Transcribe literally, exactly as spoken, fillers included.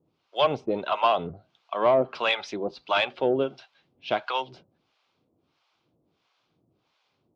Once in Amman, Arar claims he was blindfolded, shackled,